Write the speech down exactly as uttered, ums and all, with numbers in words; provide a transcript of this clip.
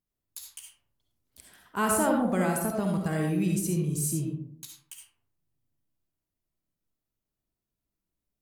asaa mụbara asatọ mụtara iri ise na isii.